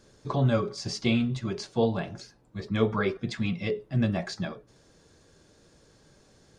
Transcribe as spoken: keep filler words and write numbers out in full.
musical note sustained to its full length, with no break between it and the next note.